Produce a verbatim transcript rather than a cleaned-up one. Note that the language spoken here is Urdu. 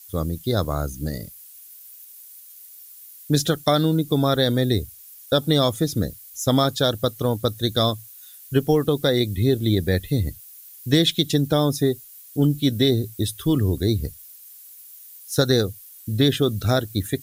سوامی کی آواز میں۔ مسٹر قانونی کمار ایم ایل اے اپنے آفس میں سماچار پتروں پترکاؤں رپورٹوں کا ایک ڈھیر لیے بیٹھے ہیں۔ دیش کی چنتاؤں سے ان کی دیہ استھول ہو گئی ہے۔ سدیو دیشودھار کی فکر